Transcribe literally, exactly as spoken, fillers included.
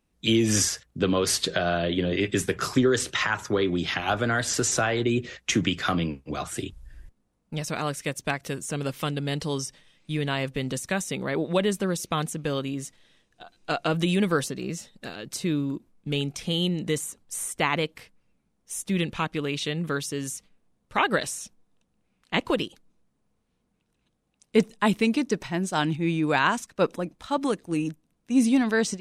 is the most, uh, you know, it is the clearest pathway we have in our society to becoming wealthy. Yeah, so Alex gets back to some of the fundamentals you and I have been discussing, right? What is the responsibilities uh, of the universities uh, to maintain this static student population versus progress, equity? It, I think it depends on who you ask, but like publicly, these universities